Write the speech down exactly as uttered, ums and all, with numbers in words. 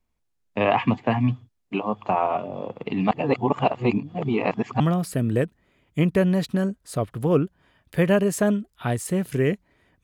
آه، احمد فهمي، اللي هو بتاع آه، المجال ورخاء في النبي ᱟᱢᱲᱟᱣ ᱥᱮᱢᱞᱮᱫ international softball federation ᱟᱭᱥᱮᱯᱷ ᱨᱮ